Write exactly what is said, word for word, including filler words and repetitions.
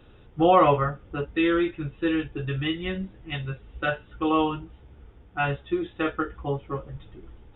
Moreover, the theory considers the Dominions and the Sassuolones as two separate cultural entities.